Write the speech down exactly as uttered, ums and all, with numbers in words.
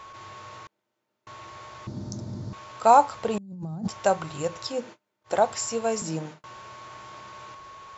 как принимать таблетки траксивозин